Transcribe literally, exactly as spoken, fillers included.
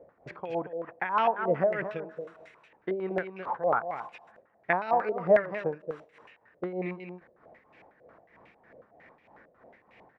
is called our inheritance in Christ. Our inheritance in